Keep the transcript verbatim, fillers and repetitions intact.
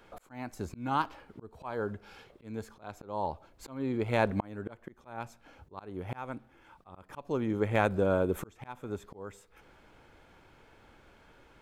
France is not required in this class at all. Some of you had my introductory class, a lot of you haven't. Uh, a couple of you have had the, the first half of this course.